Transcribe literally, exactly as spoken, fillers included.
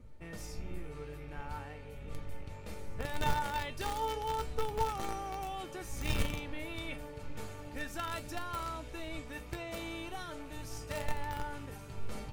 miss you tonight. And I don't want the world to see me, 'cause I don't think that they'd understand.